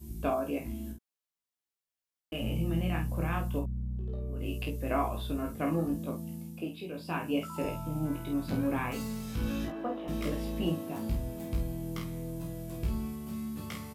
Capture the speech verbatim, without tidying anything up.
storie. E rimanere ancorato, che però sono al tramonto, che Ichiro sa di essere un ultimo samurai, ma poi c'è anche la spinta